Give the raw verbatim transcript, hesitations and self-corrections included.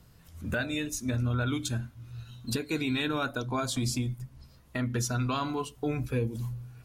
Daniels ganó la lucha, ya que Dinero atacó a Suicide, empezando ambos un feudo.